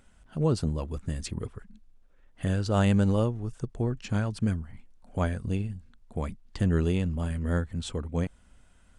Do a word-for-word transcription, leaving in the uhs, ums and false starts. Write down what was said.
I was in love with Nancy Rufford, as I am in love with the poor child's memory, quietly and quite tenderly in my American sort of way.